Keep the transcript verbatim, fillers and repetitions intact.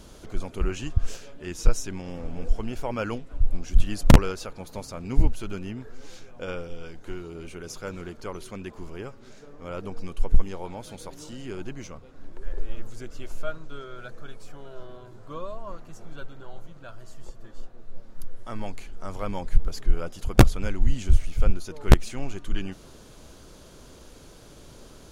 quelques anthologies. Et ça, c'est mon, mon premier format long. Donc, j'utilise pour la circonstance un nouveau pseudonyme euh, que je laisserai à nos lecteurs le soin de découvrir. Voilà, donc nos trois premiers romans sont sortis euh, début juin. Et vous étiez fan de la collection Gore. Qu'est-ce qui vous a donné envie de la ressusciter ? Un manque, un vrai manque. Parce qu'à titre personnel, oui, je suis fan de cette collection. J'ai tous les numéros.